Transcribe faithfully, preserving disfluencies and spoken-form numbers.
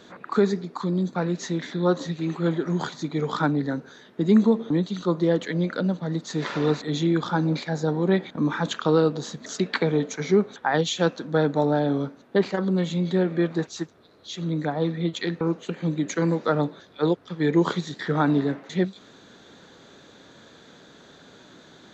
Քույզი გიქონინ პოლიციის ლუად ზეგინგელ რუხი ზიგი როხანილან. ედინგო მეტინგო დიაჭუნიკანა პოლიციის ლუად ეჟი ხანილ ხაზავურე მაჰაჭყალელ დსიფიკერე ჭუჟუ აიშათ ბაიბალაევა. ელაბნა ჟინდერ ბერდეცი ჩიმინგა აივეჭელ რუწუჰუნგი ჭუნუკარა ელოყბი რუხი ზიქლუანილან.